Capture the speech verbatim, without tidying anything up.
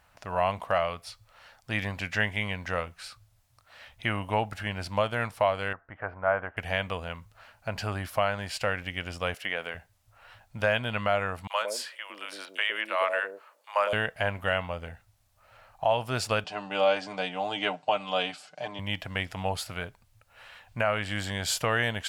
the wrong crowds, leading to drinking and drugs. He would go between his mother and father because neither could handle him until he finally started to get his life together. Then, in a matter of months, he would lose his baby daughter, mother, and grandmother. All of this led to him realizing that you only get one life and you need to make the most of it. Now he's using his story and experience